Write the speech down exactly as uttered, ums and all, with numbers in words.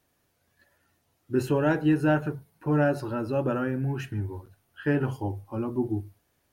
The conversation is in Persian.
به سرعت یه ظرف پر از غذا برای موش می‌برد. خیلی خوب، حالا بگو.